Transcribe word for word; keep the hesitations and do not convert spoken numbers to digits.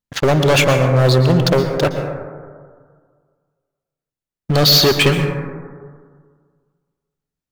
Falan bulaşmamam lazım değil mi tavukta? Nasıl yapayım?